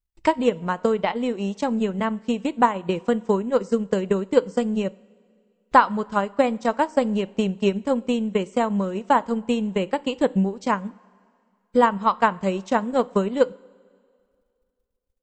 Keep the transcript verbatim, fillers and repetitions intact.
Các điểm mà tôi đã lưu ý trong nhiều năm khi viết bài để phân phối nội dung tới đối tượng doanh nghiệp. Tạo một thói quen cho các doanh nghiệp tìm kiếm thông tin về ét e o mới và thông tin về các kỹ thuật mũ trắng. Làm họ cảm thấy choáng ngợp với lượng